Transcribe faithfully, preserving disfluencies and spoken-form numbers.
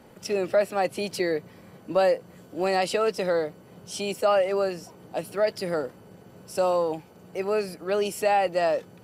to impress my teacher, but when I showed it to her, she thought it was a threat to her. So it was really sad that